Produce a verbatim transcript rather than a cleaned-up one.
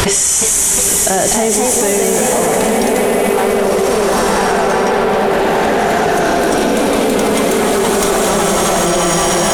Uh, tablespoon.